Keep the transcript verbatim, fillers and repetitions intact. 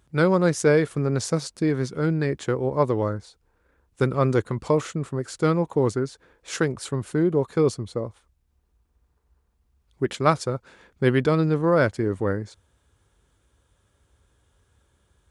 No one, I say, from the necessity of his own nature or otherwise, than under compulsion from external causes, shrinks from food or kills himself, which latter may be done in a variety of ways.